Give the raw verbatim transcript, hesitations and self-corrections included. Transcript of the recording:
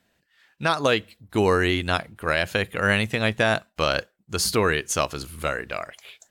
Not like gory, not graphic or anything like that, but the story itself is very dark.